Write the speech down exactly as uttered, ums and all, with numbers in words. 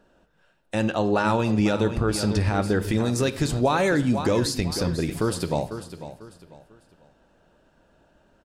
and allowing the other person to have their feelings. Like, because why are you ghosting somebody, first of all?